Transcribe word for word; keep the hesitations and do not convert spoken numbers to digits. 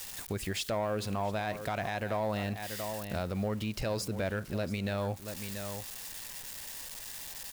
with your stars and all that. Got to add it all in. Uh, the more details, the better. Let me know. Let me know.